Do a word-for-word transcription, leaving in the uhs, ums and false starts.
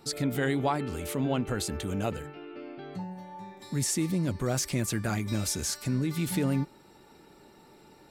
can vary widely from one person to another. Receiving a breast cancer diagnosis can leave you feeling